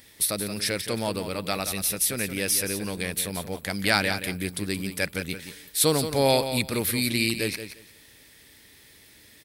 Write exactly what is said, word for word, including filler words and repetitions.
stato in un certo modo, però dà la sensazione di essere uno che insomma può cambiare anche in virtù degli interpreti. Sono un po' i profili del